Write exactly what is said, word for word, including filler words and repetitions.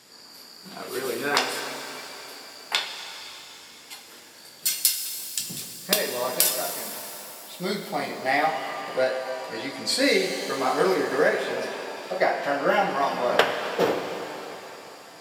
Not really nice. Okay, well I think I can smooth plane it now, but as you can see from my earlier directions, I've got it turned around the wrong way.